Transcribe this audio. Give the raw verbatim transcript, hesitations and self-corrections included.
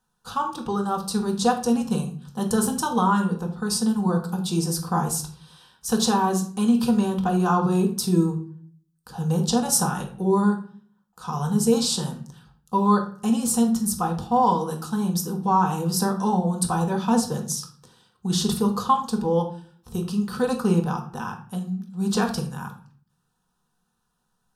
comfortable enough to reject anything that doesn't align with the person and work of Jesus Christ, such as any command by Yahweh to commit genocide or colonization, or any sentence by Paul that claims that wives are owned by their husbands. We should feel comfortable thinking critically about that and rejecting that.